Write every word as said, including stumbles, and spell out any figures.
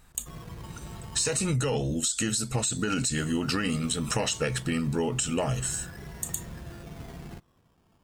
Setting goals gives the possibility of your dreams and prospects being brought to life.